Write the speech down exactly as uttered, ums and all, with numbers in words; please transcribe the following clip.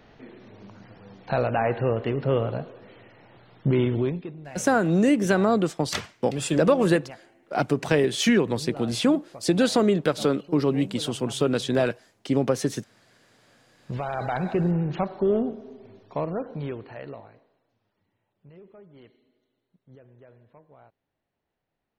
C'est un examen de français. Bon, d'abord, vous êtes à peu près sûr dans ces conditions. C'est deux cent mille personnes aujourd'hui qui sont sur le sol national qui vont passer cette...